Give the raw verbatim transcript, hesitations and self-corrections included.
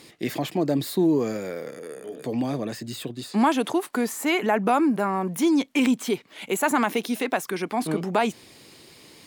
Et franchement, Damso, euh, pour moi, voilà, c'est dix sur dix. Moi, je trouve que c'est l'album d'un digne héritier. Et ça, ça m'a fait kiffer parce que je pense mmh. que Booba... Il...